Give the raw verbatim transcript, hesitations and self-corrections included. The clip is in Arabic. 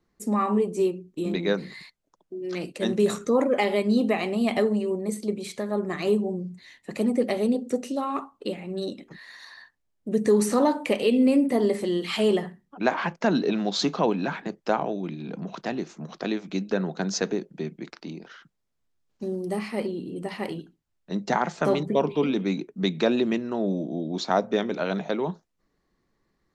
اسمه عمرو دياب يعني. بجد. إن كان انت بيختار اغانيه بعناية قوي، والناس اللي بيشتغل معاهم، فكانت الاغاني بتطلع يعني بتوصلك كأن انت اللي في الحالة. لا، حتى ال- الموسيقى واللحن بتاعه مختلف مختلف جدا، وكان سابق ب- بكتير. مم، ده حقيقي، ده حقيقي. انت عارفة مين طب برضو اللي بي- بيتجلي منه و- وساعات بيعمل اغاني حلوة؟